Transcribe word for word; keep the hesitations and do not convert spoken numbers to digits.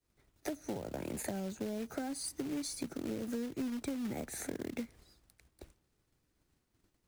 The four-lane Fellsway crosses the Mystic River into Medford.